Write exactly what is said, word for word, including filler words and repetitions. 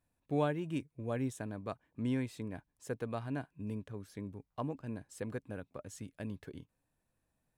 ꯄꯨꯋꯥꯔꯤꯒꯤ ꯋꯥꯔꯤ ꯁꯥꯅꯕ ꯃꯤꯑꯣꯏꯁꯤꯡꯅ ꯁꯇꯚꯥꯍꯅ ꯅꯤꯡꯊꯧꯁꯤꯡꯕꯨ ꯑꯃꯨꯛ ꯍꯟꯅ ꯁꯦꯝꯒꯠꯅꯔꯛꯄ ꯑꯁꯤ ꯑꯅꯤ ꯊꯣꯛꯏ꯫